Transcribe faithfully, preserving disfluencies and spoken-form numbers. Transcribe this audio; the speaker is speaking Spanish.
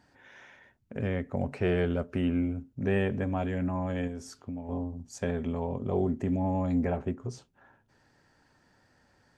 Eh, como que la pil de, de Mario no es como ser lo, lo último en gráficos.